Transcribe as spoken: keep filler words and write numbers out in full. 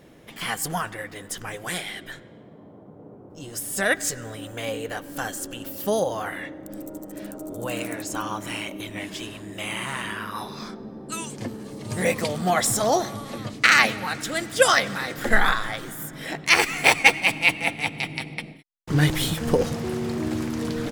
has wandered into my web. You certainly made a fuss before. Where's all that energy now? Wriggle morsel, I want to enjoy my prize. My people.